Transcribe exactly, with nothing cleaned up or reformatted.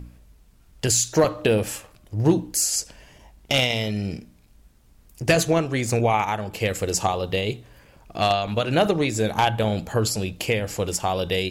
destructive roots. And that's one reason why I don't care for this holiday. Um, but another reason I don't personally care for this holiday